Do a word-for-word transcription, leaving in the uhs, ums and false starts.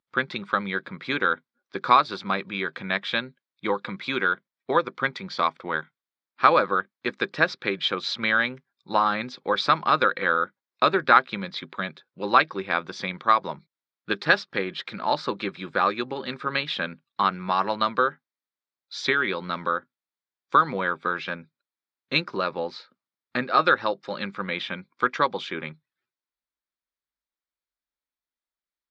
printing from your computer, the causes might be your connection, your computer, or the printing software. However, if the test page shows smearing, lines, or some other error, other documents you print will likely have the same problem. The test page can also give you valuable information on model number, serial number, firmware version, ink levels, and other helpful information for troubleshooting.